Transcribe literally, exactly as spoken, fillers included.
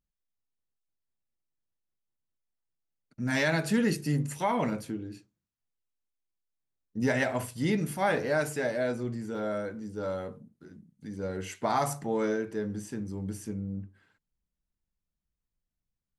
Naja, natürlich, die Frau natürlich. Ja, ja, auf jeden Fall. Er ist ja eher so dieser, dieser, dieser Spaßbold, der ein bisschen so ein bisschen.